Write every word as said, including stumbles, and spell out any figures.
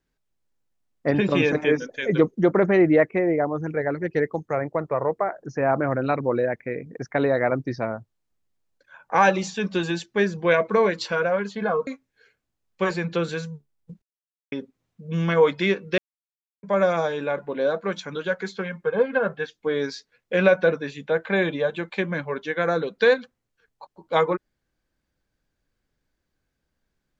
Sí, entiendo, Entonces, entiendo. yo, yo preferiría que, digamos, el regalo que quiere comprar en cuanto a ropa sea mejor en la Arboleda, que es calidad garantizada. Ah, listo, entonces pues voy a aprovechar a ver si la doy. Pues entonces me voy de, de- para el Arboleda aprovechando ya que estoy en Pereira. Después en la tardecita creería yo que mejor llegar al hotel. Hago